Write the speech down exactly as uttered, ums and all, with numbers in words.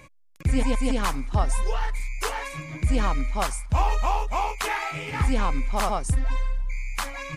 Sie, Sie, Sie haben Post. Sie haben Post. Sie haben Post.